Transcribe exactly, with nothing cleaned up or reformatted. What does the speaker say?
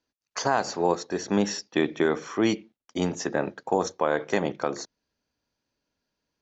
Class was dismissed due to a freak incident caused by a chemical spill.